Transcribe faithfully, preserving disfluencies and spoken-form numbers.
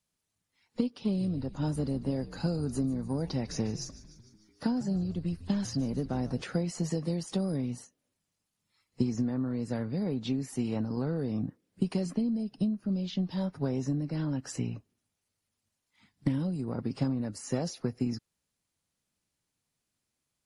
They came and deposited their codes in your vortexes, causing you to be fascinated by the traces of their stories. These memories are very juicy and alluring because they make information pathways in the galaxy. Now you are becoming obsessed with these